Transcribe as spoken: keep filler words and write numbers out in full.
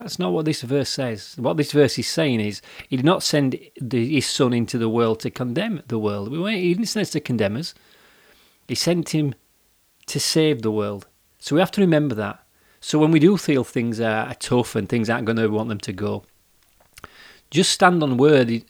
That's not what this verse says. What this verse is saying is, he did not send the, his son into the world to condemn the world. He didn't send us to condemn us. He sent him to save the world. So we have to remember that. So when we do feel things are tough and things aren't going to want them to go, just stand on word